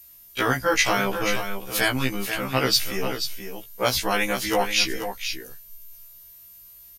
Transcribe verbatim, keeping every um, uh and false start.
During her childhood, the family moved to Huddersfield, West Riding of Yorkshire.